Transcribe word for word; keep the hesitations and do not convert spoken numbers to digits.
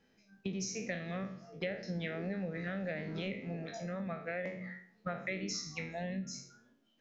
Iri siganwa ryatumye bamwe mu bihangange mu mukino w'amagare nka Félix Gimondi